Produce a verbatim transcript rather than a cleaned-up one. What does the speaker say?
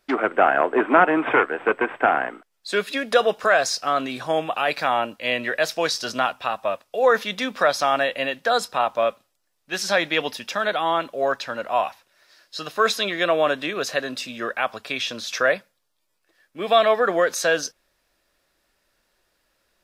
you have dialed is not in service at this time. So if you double press on the home icon and your S-Voice does not pop up, or if you do press on it and it does pop up, this is how you'd be able to turn it on or turn it off. So the first thing you're going to want to do is head into your applications tray. Move on over to where it says